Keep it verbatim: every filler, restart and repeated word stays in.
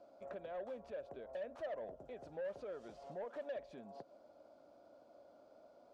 Canal Winchester and Tuttle. It's more service, more connections.